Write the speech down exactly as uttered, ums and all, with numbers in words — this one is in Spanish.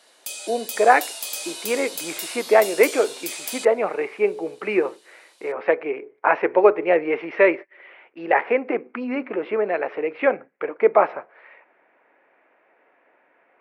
un crack y tiene diecisiete años, de hecho diecisiete años recién cumplidos, eh, o sea que hace poco tenía dieciséis, y la gente pide que lo lleven a la selección, pero ¿qué pasa?